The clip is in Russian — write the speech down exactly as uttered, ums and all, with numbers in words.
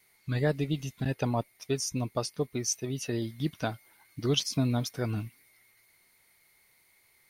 Мы рады видеть на этом ответственном посту представителя Египта, дружественной нам страны.